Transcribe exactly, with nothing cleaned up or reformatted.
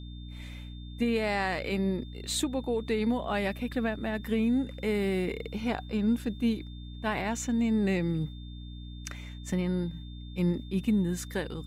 Det er en super god demo, og jeg kan ikke lade være med at grine øh, herinde, fordi der er sådan en, øh, sådan en, en ikke nedskrevet